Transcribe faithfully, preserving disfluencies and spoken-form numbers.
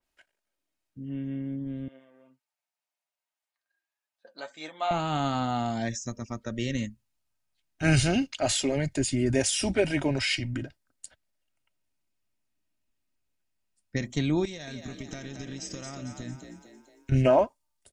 Mm, la firma è stata fatta bene? Mhm, assolutamente sì, ed è super riconoscibile. Perché lui è il proprietario del ristorante? No?